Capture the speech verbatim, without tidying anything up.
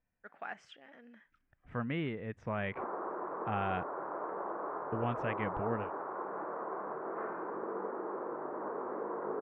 question. For me, it's like, uh, once I get bored of